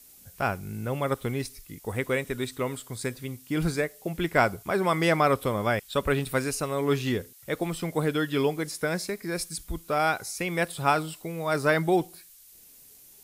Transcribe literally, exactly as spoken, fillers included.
Tá, não maratonista, que correr quarenta e dois quilômetros com cento e vinte quilos é complicado. Mas uma meia maratona, vai. Só pra gente fazer essa analogia. É como se um corredor de longa distância quisesse disputar cem metros rasos com o Usain Bolt.